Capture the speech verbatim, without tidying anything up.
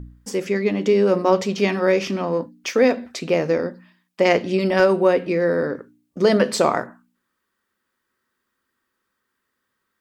If you're going to do a multi-generational trip together, that you know what your limits are.